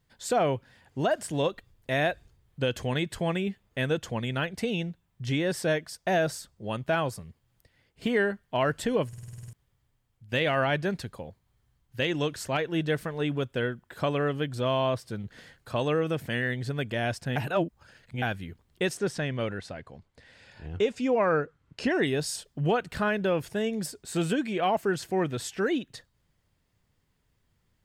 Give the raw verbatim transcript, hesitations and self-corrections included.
So let's look at the twenty twenty and the twenty nineteen G S X S one thousand. Here are two of them. They are identical. They look slightly differently with their color of exhaust and color of the fairings and the gas tank. Oh, have you? It's the same motorcycle. Yeah. If you are curious what kind of things Suzuki offers for the street,